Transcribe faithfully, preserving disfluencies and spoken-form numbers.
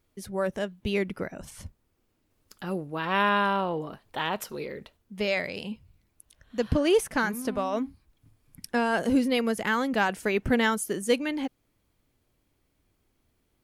worth of beard growth. Oh, wow. That's weird. Very. The police constable, mm. uh, whose name was Alan Godfrey, pronounced that Zygmunt had